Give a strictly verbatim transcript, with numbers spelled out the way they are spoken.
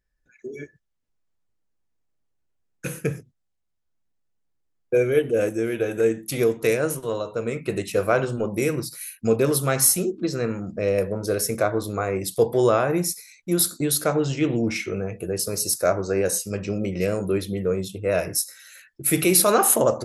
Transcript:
É verdade, é verdade. Daí tinha o Tesla lá também, porque daí tinha vários modelos, modelos mais simples, né? É, vamos dizer assim, carros mais populares e os, e os carros de luxo, né? Que daí são esses carros aí acima de um milhão, dois milhões de reais. Fiquei só na foto,